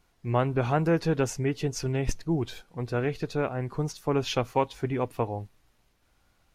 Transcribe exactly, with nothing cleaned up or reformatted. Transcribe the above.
Man behandelte das Mädchen zunächst gut und errichtete ein kunstvolles Schafott für die Opferung.